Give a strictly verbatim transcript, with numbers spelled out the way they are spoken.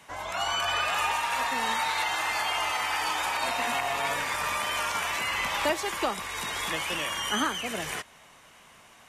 Okay. Okay. To je všetko. Aha, dobre.